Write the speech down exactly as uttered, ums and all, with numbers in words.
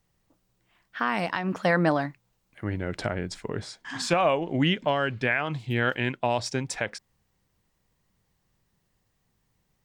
Hi, I'm Claire Miller. And we know Tyed's voice. So we are down here in Austin, Texas.